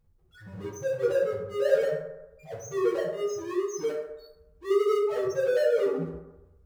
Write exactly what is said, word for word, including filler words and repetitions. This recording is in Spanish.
Accede a la presidencia de Australia.